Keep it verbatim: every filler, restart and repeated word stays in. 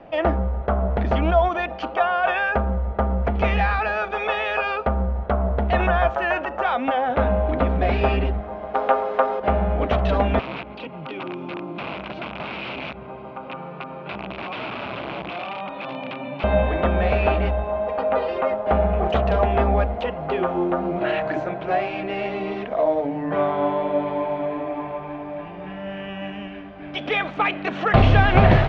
Cause you know that you gotta get out of the middle and rise to the top now. When you've made it, what you told me to do. When you made it, what you told me what to do. Cause I'm playing it all wrong. You can't fight the friction.